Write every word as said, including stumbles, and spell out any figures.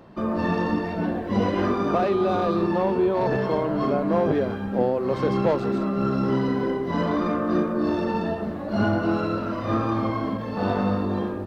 Baila el novio con la novia o los esposos.